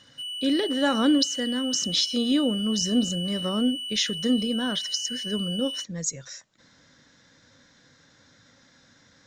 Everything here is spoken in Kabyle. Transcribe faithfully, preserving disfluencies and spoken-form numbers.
Yella-d daɣen ussan-a usmekti n yiwen n uzemz-nniḍen icudden dima ɣer tefsut d umennuɣ ɣef tmaziɣt.